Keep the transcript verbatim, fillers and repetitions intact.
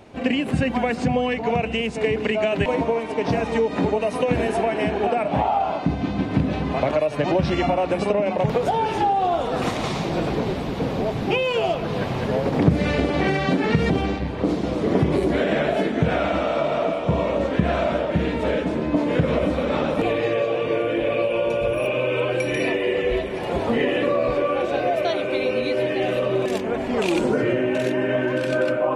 тридцать восьмой гвардейской бригады воинской частью удостоенной звания ударной. По Красной площади парадным строем проходит.